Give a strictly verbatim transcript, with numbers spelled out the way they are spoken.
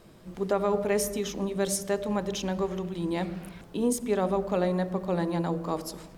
Budował prestiż Uniwersytetu Medycznego w Lublinie i inspirował kolejne pokolenia naukowców.